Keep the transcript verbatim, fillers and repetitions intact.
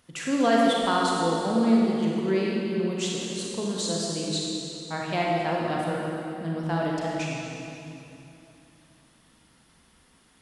The true life is possible only in the degree in which the physical necessities are had without effort and without attention.